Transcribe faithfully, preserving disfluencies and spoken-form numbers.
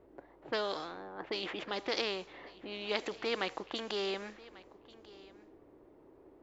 So uh, so if it's my turn, eh, you you have to play my cooking game.